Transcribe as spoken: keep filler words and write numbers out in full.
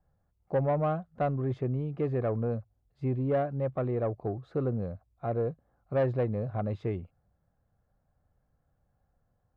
गमामा दानब्रैसोनि गेजेरावनो जिरिया नेपाली रावखौ सोलोङो आरो रायज्लायनो हानायसै।